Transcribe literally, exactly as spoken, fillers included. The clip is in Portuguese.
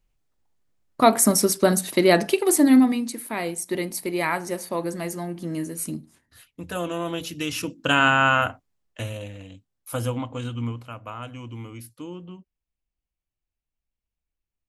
Qual que são os seus planos para feriado? O que que você normalmente faz durante os feriados e as folgas mais longuinhas, assim? Então, eu normalmente deixo para fazer alguma coisa do meu trabalho, do meu estudo,